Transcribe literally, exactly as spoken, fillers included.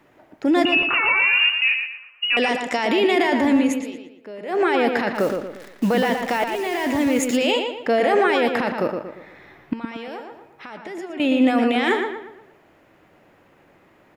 तुना बलात्कारी नराधमीसले कर माय खाक, बलात्कारी नराधमीसले कर माय खाक. माय हात जोडी नवण्या